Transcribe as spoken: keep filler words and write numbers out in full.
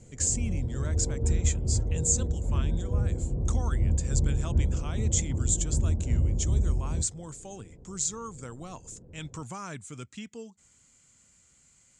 exceeding your expectations, and simplifying your life. Corient has been helping high achievers just like you enjoy their lives more fully, preserve their wealth, and provide for the people